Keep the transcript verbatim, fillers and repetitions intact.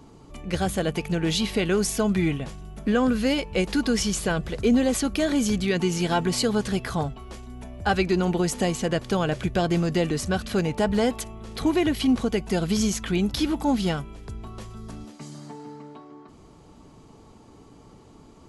Grâce à la technologie Fellows sans bulle, l'enlever est tout aussi simple et ne laisse aucun résidu indésirable sur votre écran. Avec de nombreuses tailles s'adaptant à la plupart des modèles de smartphones et tablettes, trouvez le film protecteur VisiScreen qui vous convient.